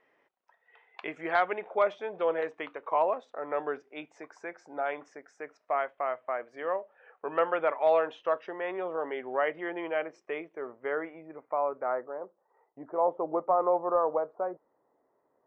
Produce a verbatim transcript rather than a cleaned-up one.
If you have any questions, don't hesitate to call us. Our number is eight six six, nine six six, five five five zero. Remember that all our instruction manuals are made right here in the United States. They're very easy to follow diagrams. You can also whip on over to our website,